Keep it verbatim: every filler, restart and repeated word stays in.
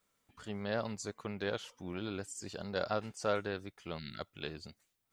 Die Primär- und Sekundärspule lässt sich an der Anzahl der Wicklungen ablesen.